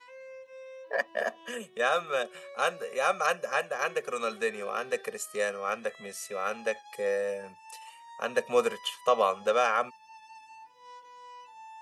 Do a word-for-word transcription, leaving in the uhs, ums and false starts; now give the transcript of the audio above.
يا عم عند يا عم عند عند عندك رونالدينيو وعندك كريستيانو وعندك ميسي وعندك آه، عندك مودريتش طبعا ده بقى يا عم.